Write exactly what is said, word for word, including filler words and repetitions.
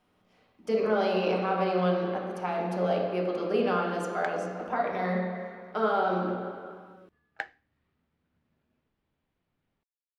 didn't really have anyone at the time to like be able to lean on as far as a partner. Um,